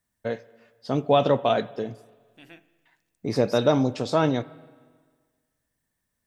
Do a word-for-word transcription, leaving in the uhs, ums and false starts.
Pues, son cuatro partes Ujú. y se tardan muchos años.